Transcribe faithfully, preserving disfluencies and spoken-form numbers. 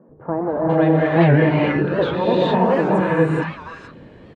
Primal